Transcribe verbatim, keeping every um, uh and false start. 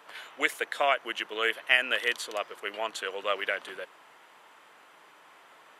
with the kite, would you believe, and the head sail up if we want to, although we don't do that.